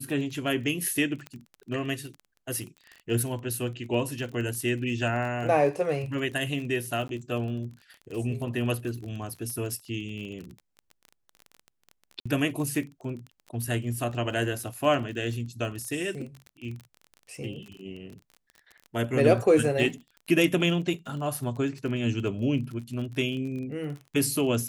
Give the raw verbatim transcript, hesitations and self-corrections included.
que a gente vai bem cedo, porque normalmente, assim, eu sou uma pessoa que gosta de acordar cedo e já Ah, eu também. aproveitar e render, sabe? Então, eu Sim. encontrei umas, pe- umas pessoas que, que também conse- con- conseguem só trabalhar dessa forma, e daí a gente dorme cedo Sim. e, Sim. e vai pra Melhor universidade coisa, né? cedo. Que daí também não tem. Ah, nossa, uma coisa que também ajuda muito é que não tem Hum. pessoas,